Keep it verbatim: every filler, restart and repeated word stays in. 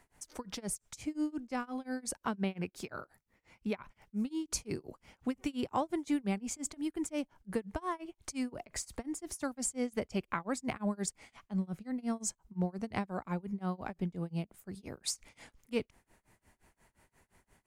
for just two dollars a manicure. Yeah, me too. With the Olive and June Mani system, you can say goodbye to expensive services that take hours and hours and love your nails more than ever. I would know. I've been doing it for years. Get